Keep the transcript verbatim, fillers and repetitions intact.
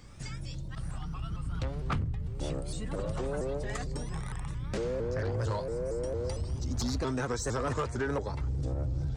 じゃあ行きましょう。いちじかんで果たして魚が釣れるのか。